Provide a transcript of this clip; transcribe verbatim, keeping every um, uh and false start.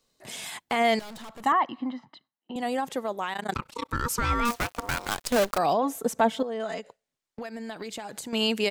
And on top of that, you can just, you know, you don't have to rely on other people. So I always recommend that to girls, especially like women that reach out to me via